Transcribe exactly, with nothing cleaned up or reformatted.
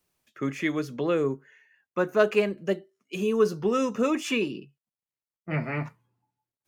Poochie was blue, but fucking the he was blue Poochie. Mm-hmm.